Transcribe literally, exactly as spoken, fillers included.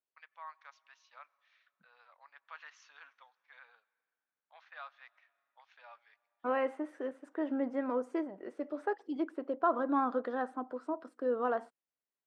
on n'est pas un cas spécial, euh, on n'est pas les seuls, donc euh, on fait avec, on fait avec. Ouais, c'est ce c'est ce que je me dis moi aussi. C'est pour ça que je t'ai dit que c'était pas vraiment un regret à cent pour cent parce que voilà,